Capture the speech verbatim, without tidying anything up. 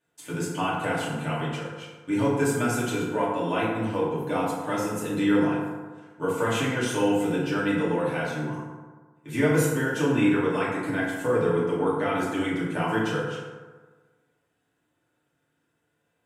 For this podcast from Calvary Church. We hope this message has brought the light and hope of God's presence into your life, refreshing your soul for the journey the Lord has you on. If you have a spiritual need or would like to connect further with the work God is doing through Calvary Church,